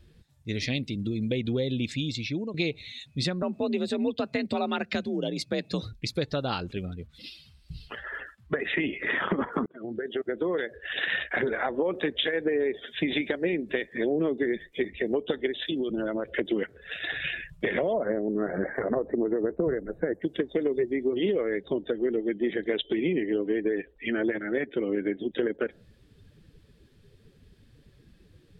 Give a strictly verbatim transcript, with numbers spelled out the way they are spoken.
di recente in, du- in bei duelli fisici, uno che mi sembra un po' di molto attento alla marcatura rispetto, rispetto ad altri, Mario. Beh sì, è un bel giocatore, a volte cede fisicamente, è uno che, che, che è molto aggressivo nella marcatura, però è un, è un ottimo giocatore, ma sai, tutto quello che dico io è contro quello che dice Gasperini, che lo vede in allenamento, lo vede tutte le partite.